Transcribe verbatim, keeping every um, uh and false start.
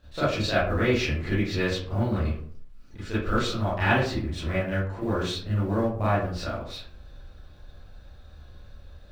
Such a separation could exist only if the personal attitudes ran their course in a world by themselves.